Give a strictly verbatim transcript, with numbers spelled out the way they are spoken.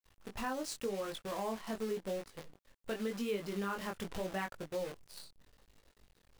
The palace doors were all heavily bolted, but Medea did not have to pull back the bolts.